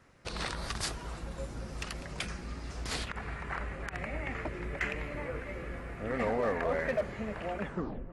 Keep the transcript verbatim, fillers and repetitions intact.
I don't know where we're at.